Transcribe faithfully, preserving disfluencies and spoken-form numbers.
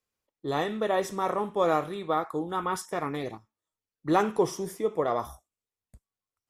La hembra es marrón por arriba con una máscara negra, blanco sucio por abajo.